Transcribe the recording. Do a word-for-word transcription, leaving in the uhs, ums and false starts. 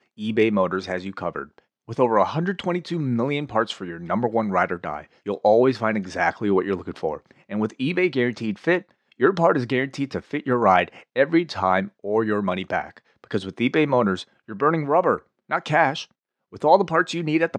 eBay Motors has you covered. With over one hundred twenty-two million parts for your number one ride or die, you'll always find exactly what you're looking for. And with eBay Guaranteed Fit, your part is guaranteed to fit your ride every time or your money back. Because with eBay Motors, you're burning rubber, not cash. With all the parts you need at the